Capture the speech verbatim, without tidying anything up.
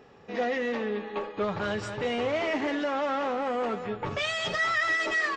तो हंसते हैं लोग।